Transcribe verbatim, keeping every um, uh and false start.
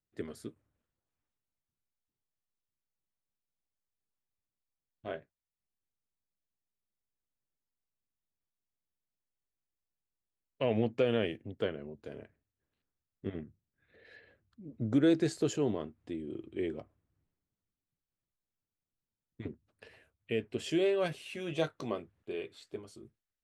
てます？はい。あ、もったいない、もったいない、もったいない。うん。グレイテスト・ショーマンっていう映画。うん。えっと、主演はヒュー・ジャックマンって知ってます？